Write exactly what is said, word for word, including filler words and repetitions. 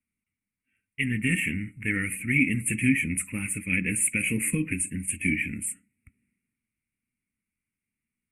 In addition, there are three institutions classified as special focus institutions.